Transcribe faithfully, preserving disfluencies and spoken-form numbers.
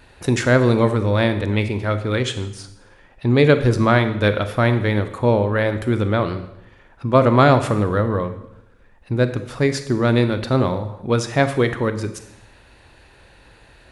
and traveling over the land and making calculations, and made up his mind that a fine vein of coal ran through the mountain, about a mile from the railroad, and that the place to run in a tunnel was halfway towards its